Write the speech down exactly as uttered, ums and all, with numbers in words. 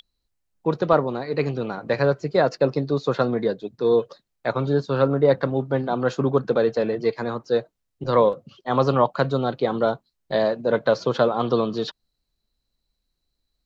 করতে পারবো না এটা কিন্তু না। দেখা যাচ্ছে কি আজকাল কিন্তু সোশ্যাল মিডিয়ার যুগ তো। এখন যদি সোশ্যাল মিডিয়া একটা মুভমেন্ট আমরা শুরু করতে পারি চাইলে, যেখানে হচ্ছে ধরো অ্যামাজন রক্ষার জন্য আর কি আমরা আহ, ধরো একটা সোশ্যাল আন্দোলন যে